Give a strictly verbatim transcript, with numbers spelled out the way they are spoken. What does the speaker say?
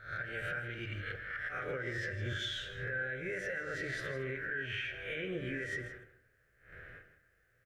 uh, your family dito, according sa news. The U S Embassy strongly urge any U S